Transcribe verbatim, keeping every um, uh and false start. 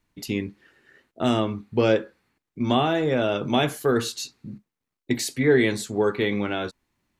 eighteen. Um, but my uh, my first experience working when I was